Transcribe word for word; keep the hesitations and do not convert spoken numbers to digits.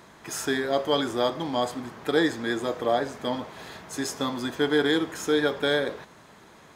que ser atualizado no máximo de três meses atrás. Então, se estamos em fevereiro, que seja até